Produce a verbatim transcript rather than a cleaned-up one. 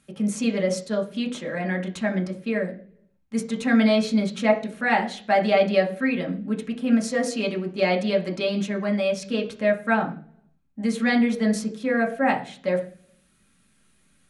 They conceive it as still future and are determined to fear it. This determination is checked afresh by the idea of freedom, which became associated with the idea of the danger when they escaped therefrom. This renders them secure afresh, their